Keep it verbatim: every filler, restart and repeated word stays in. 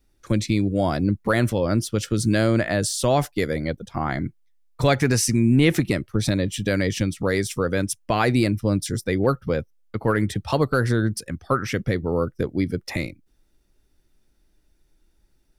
twenty-one, Brandfluence, which was known as Soft Giving at the time, collected a significant percentage of donations raised for events by the influencers they worked with, according to public records and partnership paperwork that we've obtained.